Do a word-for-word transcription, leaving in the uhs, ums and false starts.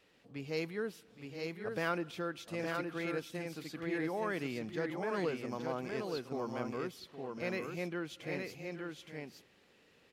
Behaviors, behaviors. A bounded church tends to create a sense of superiority and judgmentalism among its core members, and it hinders trans.